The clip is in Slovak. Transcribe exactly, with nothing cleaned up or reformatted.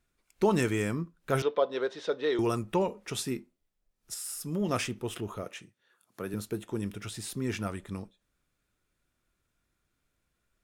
To neviem, každopádne veci sa dejú, len to, čo si smú naši poslucháči, a prejdem späť ku nim, to, čo si smieš navyknúť,